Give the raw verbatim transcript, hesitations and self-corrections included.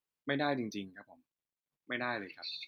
ไม่ได้จริงๆครับผมไม่ได้เลยครับ